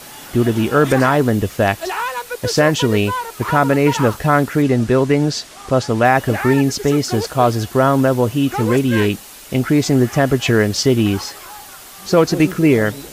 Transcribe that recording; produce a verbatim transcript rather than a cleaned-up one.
due to the urban island effect. Essentially, the combination of concrete and buildings, plus the lack of green spaces causes ground-level heat to radiate, increasing the temperature in cities. So to be clear,